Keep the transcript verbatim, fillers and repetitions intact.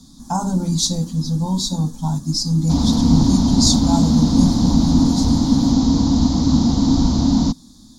Other researchers have also applied this index to religious rather than ethnic groups.